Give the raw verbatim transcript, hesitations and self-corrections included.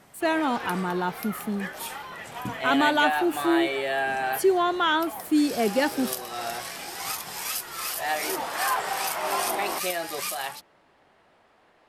fẹ́ràn àmàlà funfun. Àmàlà funfun tí wọ́n máa ń fi ẹ̀gẹ́ funfun. Candle flash.